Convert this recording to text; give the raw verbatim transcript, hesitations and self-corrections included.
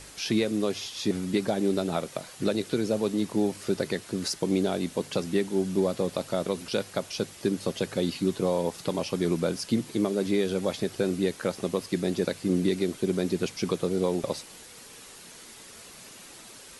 przyjemność w bieganiu na nartach. Dla niektórych zawodników, tak jak wspominali podczas biegu, była to taka rozgrzewka przed tym, co czeka ich jutro w Tomaszowie Lubelskim i mam nadzieję, że właśnie ten bieg krasnobrodzki będzie takim biegiem, który będzie też przygotowywał osób